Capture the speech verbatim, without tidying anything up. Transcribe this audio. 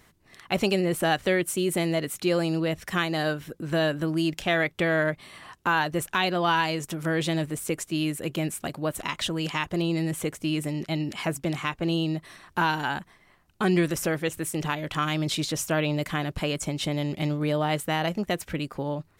I think in this uh, third season that it's dealing with kind of the the lead character, uh, this idolized version of the sixties against like what's actually happening in the sixties and, and has been happening uh, under the surface this entire time. And she's just starting to kind of pay attention and, and realize that. I think that's pretty cool.